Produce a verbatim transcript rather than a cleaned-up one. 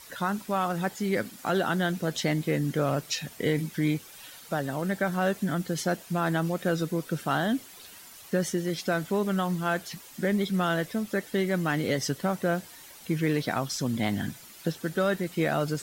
krank war und hat sie alle anderen Patientinnen dort irgendwie bei Laune gehalten. Und das hat meiner Mutter so gut gefallen, dass sie sich dann vorgenommen hat, wenn ich mal eine Tochter kriege, meine erste Tochter, die will ich auch so nennen. Das bedeutet hier also